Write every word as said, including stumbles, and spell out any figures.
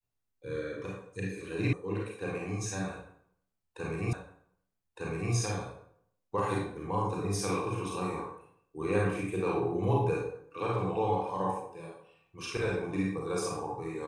آآ بس الغريب باقول لك تمانين سنة، تمانين تمانين سنة، واحد بالمنظر تمانين سنة طفل صغير ويعمل فيه كده ومدة لغاية الموضوع ما اتعرف وبتاع، المشكلة إن مديرة مدرسة أوروبية